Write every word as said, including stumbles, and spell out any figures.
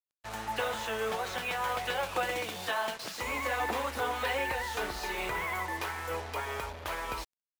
都是我想要的回答，心跳不同每个瞬息。